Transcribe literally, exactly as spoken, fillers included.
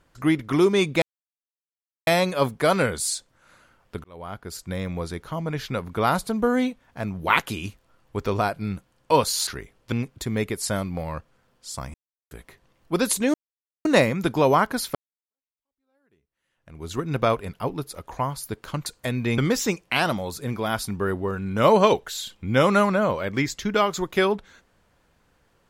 greet gloomy gang of gunners. The Glowacus name was a combination of Glastonbury and wacky, with the Latin usri, to make it sound more scientific. With its new name, the Glowacus found popularity and was written about in outlets across the country. Ending. The missing animals in Glastonbury were no hoax. No, no, no. At least two dogs were killed.